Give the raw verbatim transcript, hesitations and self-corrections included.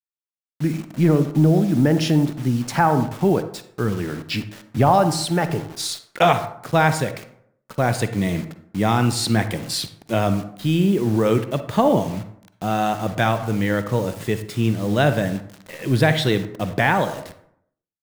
You know, Noel, you mentioned the town poet earlier, G- Jan Smeckens. Ah, classic, classic name, Jan Smeckens. Um, he wrote a poem uh, about the miracle of fifteen eleven. It was actually a, a ballad.